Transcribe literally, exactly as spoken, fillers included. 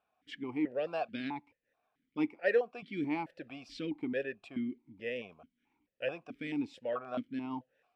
go, hey, run that back. Like, I don't think you have to be so committed to game. I think the fan is smart enough now